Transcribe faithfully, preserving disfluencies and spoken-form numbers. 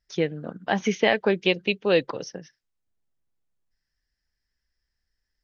¿Quién no? Así sea cualquier tipo de cosas.